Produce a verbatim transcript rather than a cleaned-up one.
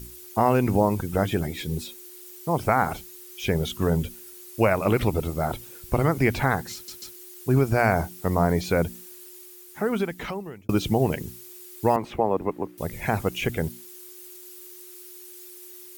All-in-one congratulations. Not that, Seamus grinned. Well, a little bit of that, but I meant the attacks. We were there, Hermione said. Harry was in a coma until this morning. Ron swallowed what looked like half a chicken.